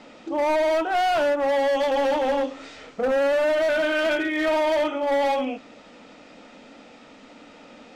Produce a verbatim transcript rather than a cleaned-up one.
Tolero, e io non